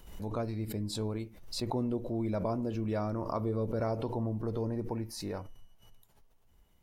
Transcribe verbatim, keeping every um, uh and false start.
avvocati difensori, secondo cui la banda Giuliano aveva operato come un plotone di polizia.